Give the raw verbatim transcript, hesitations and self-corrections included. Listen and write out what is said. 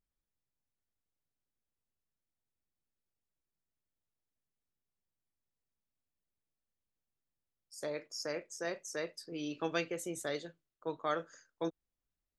Certo, certo, certo, certo. E convém que assim seja, concordo.